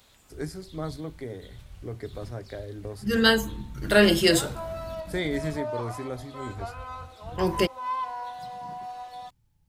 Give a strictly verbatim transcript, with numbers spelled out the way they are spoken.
Eso es más lo que, lo que pasa acá, el doce. Es más religioso. Sí, sí, sí, por decirlo así, religioso. Ok.